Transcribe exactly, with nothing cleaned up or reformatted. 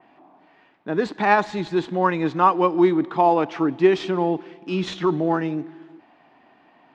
Now, this passage this morning is not what we would call a traditional Easter morning